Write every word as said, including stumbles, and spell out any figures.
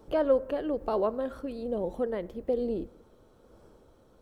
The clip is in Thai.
แกรู้แกรู้เปล่าว่ามันคืออีหนอคนนั้นที่เป็นลีด